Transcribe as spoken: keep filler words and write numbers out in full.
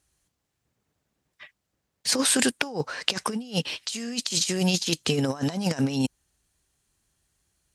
そうすると、逆にじゅういち、じゅうにじっていうのは何がメイン